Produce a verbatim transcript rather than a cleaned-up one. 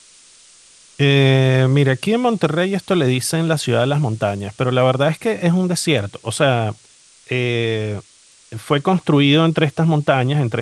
Eh, mira, aquí en Monterrey esto le dicen la ciudad de las montañas, pero la verdad es que es un desierto. O sea, eh, fue construido entre estas montañas, entre